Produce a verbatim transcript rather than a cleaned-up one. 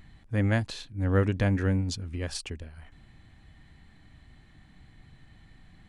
They met in the rhododendrons of yesterday.